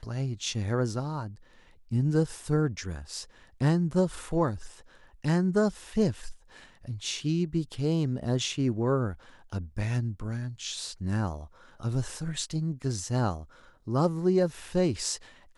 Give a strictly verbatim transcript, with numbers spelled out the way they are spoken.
displayed Scheherazade in the third dress, and the fourth, and the fifth, and she became, as she were, a band-branch snell of a thirsting gazelle, lovely of face,